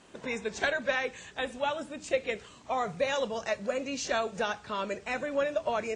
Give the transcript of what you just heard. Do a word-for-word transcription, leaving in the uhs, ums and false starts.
The Cheddar Bay as well as the chicken are available at wendy show dot com, and everyone in the audience